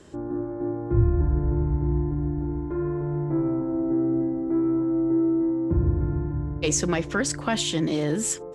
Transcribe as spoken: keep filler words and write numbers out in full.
Okay, so my first question is,